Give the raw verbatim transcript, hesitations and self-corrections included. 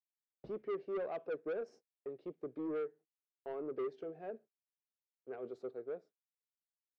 keep your heel up like this, and keep the beater on the bass drum head. And that would just look like this.